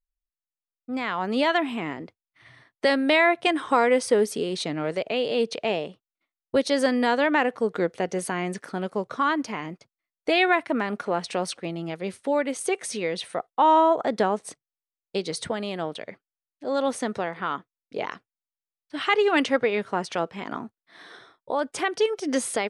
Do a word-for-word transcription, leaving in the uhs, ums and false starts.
Now, on the other hand, the American Heart Association, or the A H A, which is another medical group that designs clinical content, they recommend cholesterol screening every four to six years for all adults ages twenty and older. A little simpler, huh? Yeah. So how do you interpret your cholesterol panel? Well, attempting to decipher